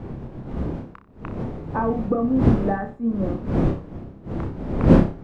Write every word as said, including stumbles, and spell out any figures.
Awu gbemumu le asi nye.